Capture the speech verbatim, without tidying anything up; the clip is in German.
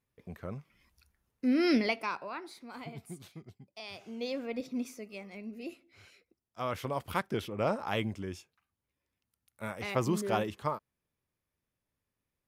schmecken kann? Mm, lecker Ohrenschmalz. äh, nee, würde ich nicht so gern irgendwie. Aber schon auch praktisch, oder? Eigentlich. Äh, ich äh, versuch's gerade. Ich komm.